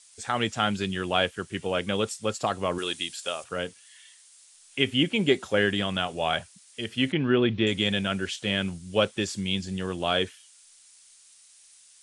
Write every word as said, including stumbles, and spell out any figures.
how many times in your life are people like, no, let's, let's talk about really deep stuff, right? If you can get clarity on that why, if you can really dig in and understand what this means in your life,